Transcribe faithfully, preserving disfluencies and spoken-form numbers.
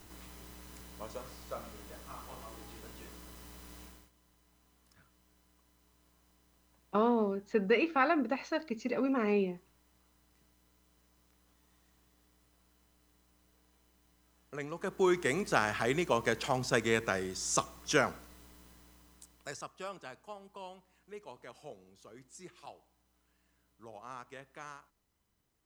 马上上面讲啊，我们几个卷。اه تصدقي فعلا بتحصل كتير قوي معايا.靈錄嘅背景就係喺呢個嘅創世記嘅第十章。第十章就係剛剛呢個嘅洪水之後，挪亞嘅一家